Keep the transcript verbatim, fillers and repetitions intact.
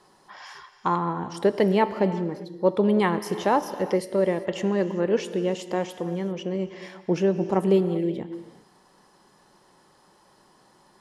а, что это необходимость. Вот у меня сейчас эта история, почему я говорю, что я считаю, что мне нужны уже в управлении люди.